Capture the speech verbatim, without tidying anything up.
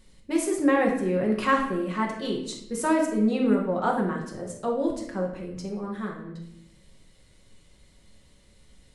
Missus Merrithew and Cathy had each, besides innumerable other matters, a watercolour painting on hand.